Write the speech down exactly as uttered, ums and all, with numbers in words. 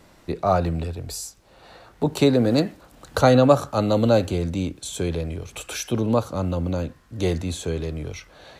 alimlerimiz. Bu kelimenin kaynamak anlamına geldiği söyleniyor. Tutuşturulmak anlamına geldiği söyleniyor.